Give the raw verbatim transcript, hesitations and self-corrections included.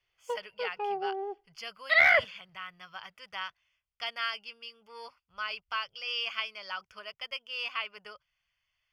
ꯁꯔꯨꯛ ꯌꯥꯈꯤꯕ ꯖꯒꯣꯏꯒꯤ ꯍꯦꯟꯗꯥꯟꯅꯕ ꯑꯗꯨꯗ ꯀꯅꯥꯒꯤ ꯃꯤꯡꯕꯨ ꯃꯥꯏ ꯄꯥꯛꯂꯦ ꯍꯥꯏꯅ ꯂꯥꯎꯊꯣꯔꯛꯀꯗꯒꯦ ꯍꯥꯏꯕꯗꯨ